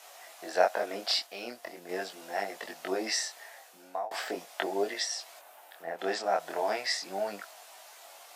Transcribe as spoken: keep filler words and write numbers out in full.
exatamente entre mesmo, né, entre dois malfeitores, né, dois ladrões, e um